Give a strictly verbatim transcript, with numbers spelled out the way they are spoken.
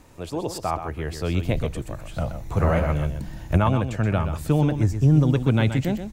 There's a little stopper here, so you can't go too far. So put it right on in. And now I'm going to turn it on. The filament is in the liquid nitrogen.